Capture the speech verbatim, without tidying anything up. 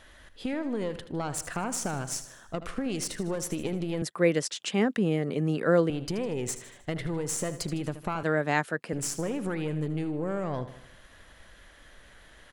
Here lived Las Casas, a priest who was the Indians' greatest champion in the early days and who is said to be the father of African slavery in the New World.